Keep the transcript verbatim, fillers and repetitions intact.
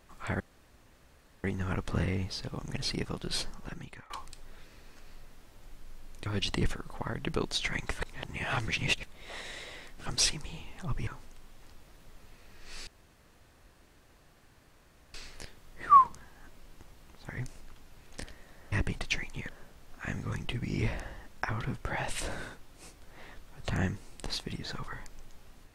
I already know how to play, so I'm gonna see if he'll just let me go. Dodge the effort required to build strength. Come see me, I'll be home. Whew. Sorry. Happy to train you. I'm going to be out of breath by the time this video's over.